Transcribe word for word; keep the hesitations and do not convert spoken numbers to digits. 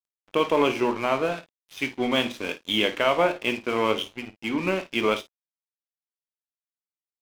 Tota la jornada s'hi comença i acaba entre les vint-i-una i les